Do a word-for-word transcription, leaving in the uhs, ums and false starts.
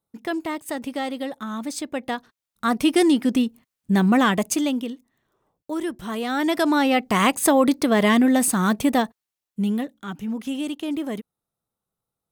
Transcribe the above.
Income tax അധികാരികൾ ആവശ്യപ്പെട്ട അധിക നികുതി നമ്മൾ അടച്ചില്ലെങ്കിൽ ഒരു ഭയാനകമായ ടാക്സ് ഓഡിറ്റ് വരാനുള്ള സാധ്യത നിങ്ങൾ അഭിമുഖീകരിക്കേണ്ടി വരും.